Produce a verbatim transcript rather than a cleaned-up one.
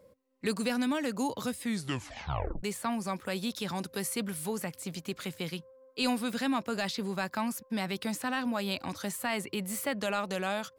Le gouvernement Legault refuse de faire des sons aux employés qui rendent possible vos activités préférées. Et on veut vraiment pas gâcher vos vacances, mais avec un salaire moyen entre seize et dix-sept dollars de l'heure,